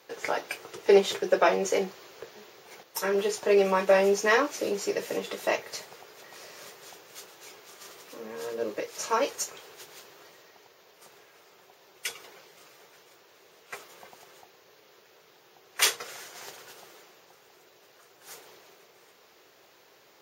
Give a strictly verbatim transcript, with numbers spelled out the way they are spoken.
that's like finished with the bones in. I'm just putting in my bones now so you can see the finished effect. A little bit tight.